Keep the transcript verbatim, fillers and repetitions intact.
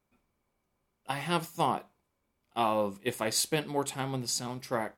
I have thought of, if I spent more time on the soundtrack,